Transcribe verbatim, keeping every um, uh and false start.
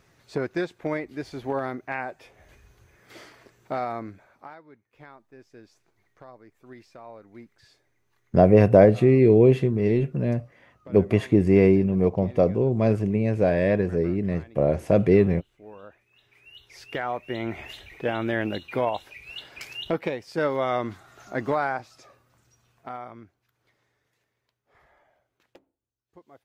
So at this point, this is where I'm at. Um, I would count this as probably three solid weeks. Na verdade, hoje mesmo, né? Eu pesquisei aí no meu computador umas linhas aéreas aí, né? Para saber, né? Scalloping down there in the Gulf. Okay, so um, I glassed. Um, put my